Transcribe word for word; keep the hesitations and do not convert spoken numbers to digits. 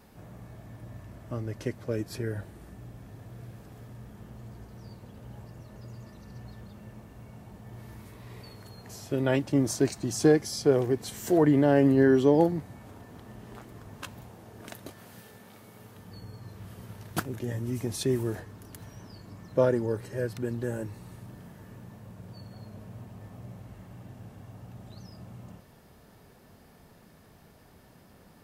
on the kick plates here. It's a nineteen sixty-six, so it's forty-nine years old. Again, you can see where bodywork has been done.